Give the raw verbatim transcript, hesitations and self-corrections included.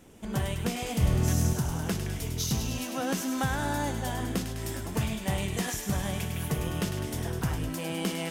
My greatest star, she was my life. When I lost my faith, I never